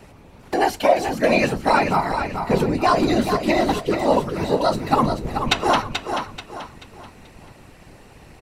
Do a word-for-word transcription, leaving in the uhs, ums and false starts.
In this case, it's going to use a prying arm, because we got to use the canvas to over, because it doesn't come, doesn't come.